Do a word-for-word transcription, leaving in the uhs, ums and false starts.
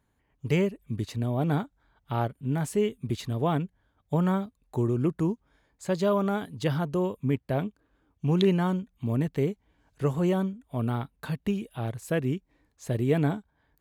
ᱰᱷᱮᱨ ᱵᱤᱪᱷᱱᱟᱹᱣᱟᱱᱟᱜ ᱟᱨ ᱱᱟᱥᱮ ᱵᱤᱪᱷᱱᱟᱹᱣᱟᱱ, ᱚᱱᱟ ᱠᱩᱲᱩᱞᱩᱴᱩ ᱥᱟᱡᱟᱣᱱᱟ ᱡᱟᱦᱟᱸ ᱫᱚ ᱢᱤᱫᱴᱟᱝ ᱢᱩᱞᱤᱱᱟᱱ ᱢᱚᱱᱮᱛᱮ ᱨᱚᱦᱚᱭᱟᱱ, ᱚᱱᱟ ᱠᱷᱟᱹᱴᱤ ᱟᱨ ᱥᱟᱹᱨᱤ ᱥᱟᱹᱨᱤᱭᱟᱱᱟᱜ ᱾